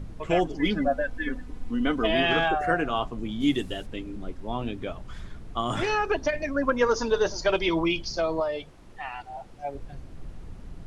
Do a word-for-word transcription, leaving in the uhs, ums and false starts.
told we about that too. Remember, yeah. we ripped the credit off and we yeeted that thing like long ago. Uh, yeah, but technically, when you listen to this, it's going to be a week, so like, uh, I would.